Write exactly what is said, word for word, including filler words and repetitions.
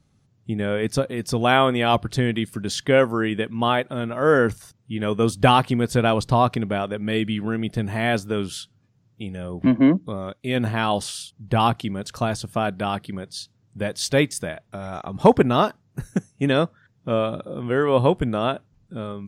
You know, it's it's allowing the opportunity for discovery that might unearth, you know, those documents that I was talking about, that maybe Remington has those, you know, mm-hmm. uh, in-house documents, classified documents that states that. Uh, I'm hoping not, you know, uh, I'm very well hoping not. Um,